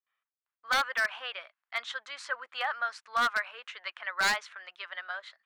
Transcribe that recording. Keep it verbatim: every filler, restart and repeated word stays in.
Love it or hate it, and she'll do so with the utmost love or hatred that can arise from the given emotion.